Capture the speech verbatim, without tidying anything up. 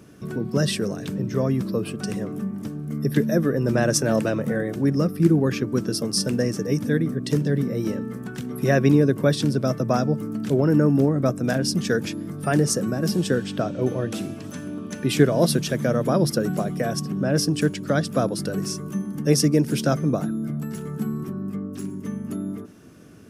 will bless your life and draw you closer to Him. If you're ever in the Madison, Alabama area, we'd love for you to worship with us on Sundays at eight thirty or ten thirty a.m. If you have any other questions about the Bible or want to know more about the Madison Church, find us at madison church dot org. Be sure to also check out our Bible study podcast, Madison Church of Christ Bible Studies. Thanks again for stopping by.